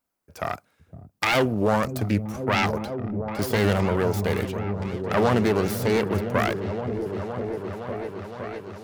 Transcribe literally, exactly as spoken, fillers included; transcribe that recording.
taught. I want to be proud to say that I'm a real estate agent. I want to be able to say it with pride.